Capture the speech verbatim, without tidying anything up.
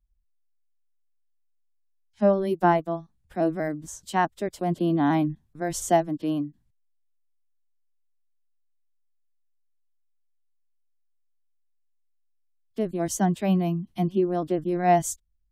Holy Bible, Proverbs chapter twenty-nine, verse seventeen. Give your son training, and he will give you rest.